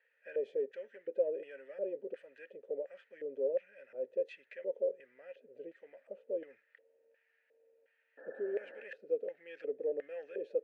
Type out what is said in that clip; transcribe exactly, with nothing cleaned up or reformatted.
N E C Token betaalde in januari een boete van dertien komma acht miljoen dollar en Hitachi Chemical in maart drie komma acht miljoen. Een curieus bericht dat ook meerdere bronnen melden is dat